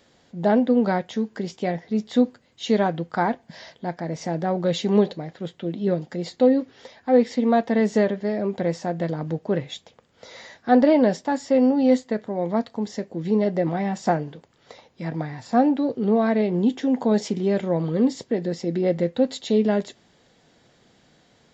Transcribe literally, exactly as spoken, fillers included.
Dan Dungaciu, Cristian Hrițuc și Radu Car, la care se adaugă și mult mai frustul Ion Cristoiu, au exprimat rezerve în presa de la București. Andrei Năstase nu este promovat cum se cuvine de Maia Sandu, iar Maia Sandu nu are niciun consilier român, spre deosebire de toți ceilalți